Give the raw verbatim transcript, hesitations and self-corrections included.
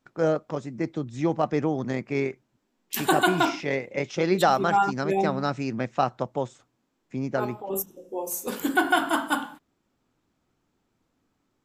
uh, cosiddetto zio Paperone che ci capisce e ce li dà, Martina, mettiamo una firma, è fatto, a posto, finita A lì. posto, a posto.